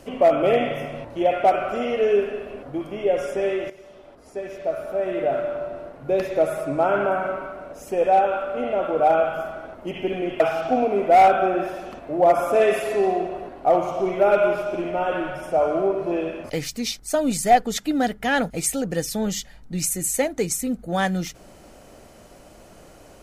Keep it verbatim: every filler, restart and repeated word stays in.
Principalmente que a partir do dia seis, sexta-feira desta semana, será inaugurado e permitirá às comunidades o acesso aos cuidados primários de saúde. Estes são os ecos que marcaram as celebrações dos sessenta e cinco anos